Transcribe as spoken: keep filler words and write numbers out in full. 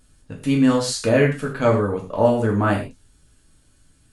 The females scattered for cover with all their might.